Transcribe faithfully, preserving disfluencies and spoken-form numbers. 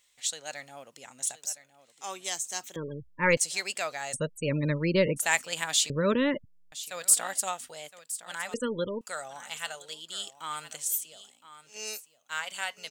actually let her know it'll be on this episode. Oh, yes, definitely. All right, so here we go, guys. Let's see. I'm going to read it exactly how she wrote it. So it starts off with, when I was a little girl, I had a lady on the ceiling. I'd had an